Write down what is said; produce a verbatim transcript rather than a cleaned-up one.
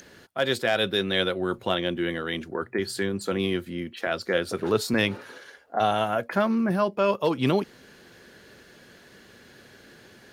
I just added in there that we're planning on doing a range workday soon. So any of you Chaz guys that are listening, uh, come help out. Oh, you know what?